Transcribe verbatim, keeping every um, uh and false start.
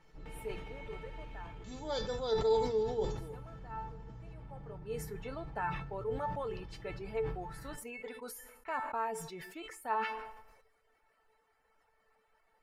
Segundo o deputado, давай, давай, головную лодку. Seu mandato tem o compromisso de lutar por uma política de recursos hídricos capaz de fixar